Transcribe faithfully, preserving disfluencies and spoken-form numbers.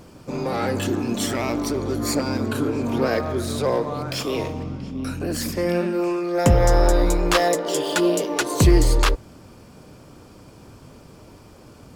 Mine couldn't drop till the time couldn't black was all you can't understand the line that you hear. It's just